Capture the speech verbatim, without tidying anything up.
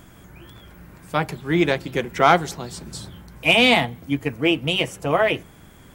If I could read, I could get a driver's license. And you could read me a story.